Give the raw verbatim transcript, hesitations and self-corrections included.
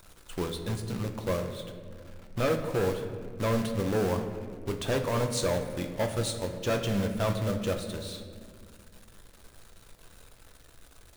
was instantly closed. No court, known to the law, would take on itself the office of judging the fountain of justice.